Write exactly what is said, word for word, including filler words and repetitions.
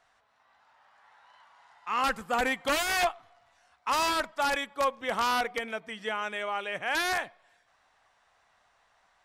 आठ तारीख को आठ तारीख को बिहार के नतीजे आने वाले हैं।